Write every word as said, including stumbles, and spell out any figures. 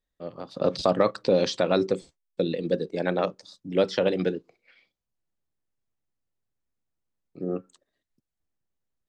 اتخرجت اشتغلت في الامبيدد، يعني انا دلوقتي شغال امبيدد.